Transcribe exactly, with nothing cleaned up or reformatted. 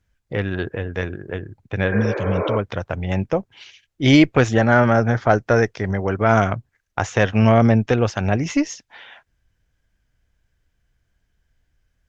el, el del el tener el medicamento o el tratamiento. Y pues ya nada más me falta de que me vuelva a hacer nuevamente los análisis